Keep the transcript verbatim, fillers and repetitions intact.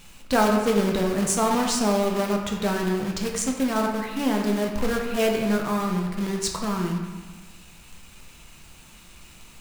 out of the window and saw Marcella run up to Dinah and take something out of her hand and then put her head in her arm and commence crying.